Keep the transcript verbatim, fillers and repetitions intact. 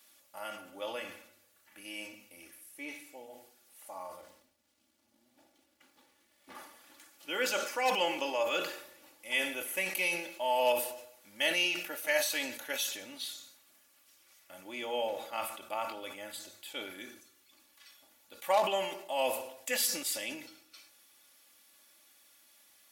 and willing, being a faithful Father. There is a problem, beloved, in the thinking of many professing Christians, and we all have to battle against it too, the problem of distancing